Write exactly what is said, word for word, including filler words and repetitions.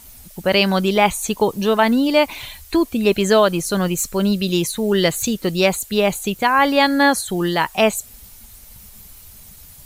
occuperemo di lessico giovanile. Tutti gli episodi sono disponibili sul sito di S B S Italian, sulla S